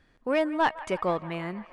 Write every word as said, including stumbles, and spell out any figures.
We're in luck, Dick, old man.